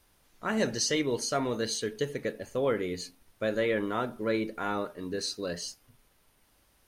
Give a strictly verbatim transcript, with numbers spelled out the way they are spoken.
I have disabled some of the certificate authorities, but they are not grayed out in this list.